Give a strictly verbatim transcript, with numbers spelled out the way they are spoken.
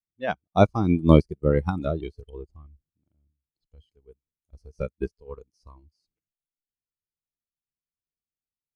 Yeah, I find noise gate very handy. I use it all the time, especially with, as I said, distorted sounds.